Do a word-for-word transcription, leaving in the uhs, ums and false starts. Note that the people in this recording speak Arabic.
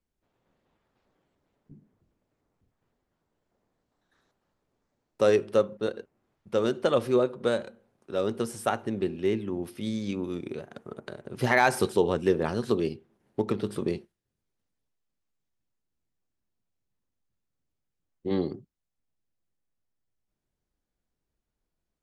طيب طب طب انت لو في وجبة، لو انت بس الساعة اتنين بالليل وفي في حاجة عايز تطلبها دليفري، هتطلب ايه؟ ممكن تطلب ايه؟ امم